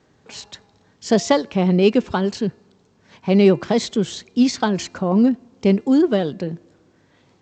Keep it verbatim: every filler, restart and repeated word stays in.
Så selv kan han ikke frelse. Han er jo Kristus, Israels konge, den udvalgte.